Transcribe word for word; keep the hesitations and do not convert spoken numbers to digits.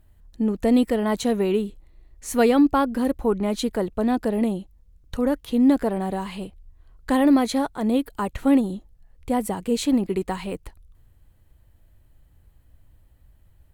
नूतनीकरणाच्या वेळी स्वयंपाकघर फोडण्याची कल्पना करणे थोडं खिन्न करणारं आहे, कारण माझ्या अनेक आठवणी त्या जागेशी निगडीत आहेत.